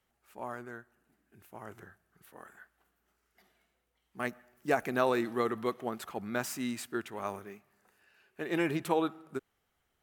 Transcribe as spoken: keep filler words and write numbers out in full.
farther and farther and farther. Mike Yaconelli wrote a book once called Messy Spirituality. And in it he told it